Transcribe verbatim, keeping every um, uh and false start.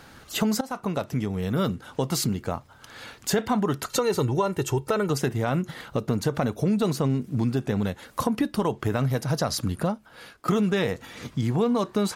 형사사건 같은 경우에는 어떻습니까? 재판부를 특정해서 누구한테 줬다는 것에 대한 어떤 재판의 공정성 문제 때문에 컴퓨터로 배당하지 않습니까? 그런데 이번 어떤